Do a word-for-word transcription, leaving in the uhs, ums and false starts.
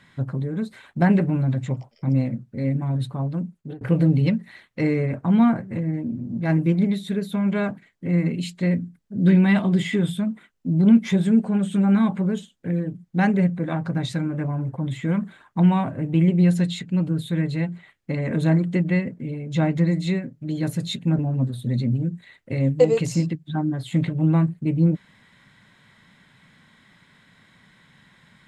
takılıyoruz. Ben de bunlara çok hani e, maruz kaldım, bırakıldım diyeyim. E, ama e, yani belli bir süre sonra e, işte duymaya alışıyorsun. Bunun çözüm konusunda ne yapılır? E, ben de hep böyle arkadaşlarımla devamlı konuşuyorum. Ama e, belli bir yasa çıkmadığı sürece, e, özellikle de e, caydırıcı bir yasa çıkmadı olmadığı sürece diyeyim. E, bu Evet. kesinlikle düzelmez. Çünkü bundan dediğim